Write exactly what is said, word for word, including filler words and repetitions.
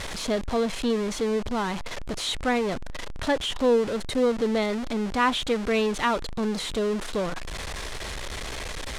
said Polyphemus in reply, but sprang up, clutched hold of two of the men, and dashed their brains out on the stone floor.